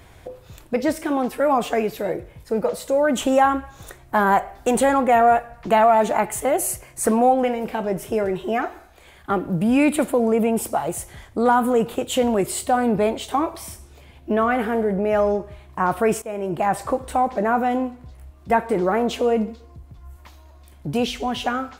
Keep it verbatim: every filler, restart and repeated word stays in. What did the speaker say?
But just come on through, I'll show you through. So we've got storage here, uh, internal gar garage access, some more linen cupboards here and here. Um, beautiful living space, lovely kitchen with stone bench tops, nine hundred mil uh, freestanding gas cooktop and oven, ducted range hood, dishwasher,